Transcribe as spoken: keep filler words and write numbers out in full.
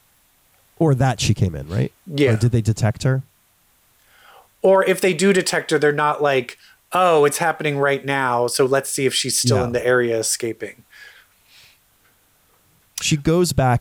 Or that she came in, right? Yeah. Or did they detect her? Or if they do detect her, they're not like, oh, it's happening right now, so let's see if she's still no. in the area escaping. She goes back